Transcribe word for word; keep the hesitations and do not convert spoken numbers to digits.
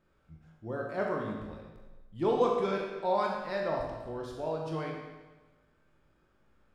wherever you play. You'll look good on and off the course while enjoying